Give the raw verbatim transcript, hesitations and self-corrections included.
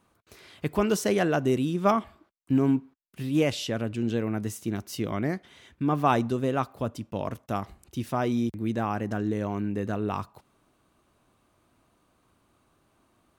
E quando sei alla deriva non riesci a raggiungere una destinazione, ma vai dove l'acqua ti porta, ti fai guidare dalle onde, dall'acqua.